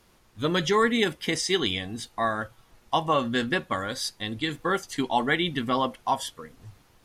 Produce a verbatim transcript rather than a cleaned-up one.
The majority of caecilians are ovoviviparous and give birth to already developed offspring.